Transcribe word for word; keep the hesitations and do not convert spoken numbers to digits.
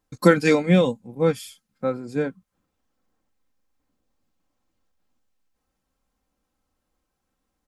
quarenta e um mil, o roxo, estás a dizer?